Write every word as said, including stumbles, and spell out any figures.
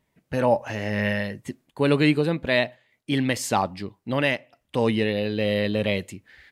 Però eh, quello che dico sempre è il messaggio, non è togliere le, le reti.